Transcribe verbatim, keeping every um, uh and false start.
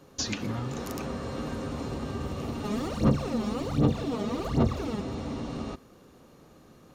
Sigma.